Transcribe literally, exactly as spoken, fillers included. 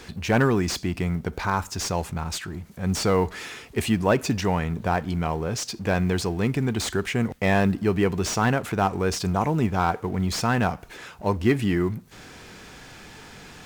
generally speaking, the path to self-mastery. And so if you'd like to join that email list, then there's a link in the description and you'll be able to sign up for that list. And not only that, but when you sign up, I'll give you